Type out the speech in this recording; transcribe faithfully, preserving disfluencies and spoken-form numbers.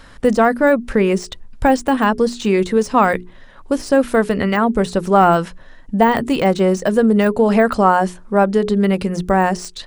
The dark-robed priest pressed the hapless Jew to his heart with so fervent an outburst of love that the edges of the monocle haircloth rubbed the Dominican's breast.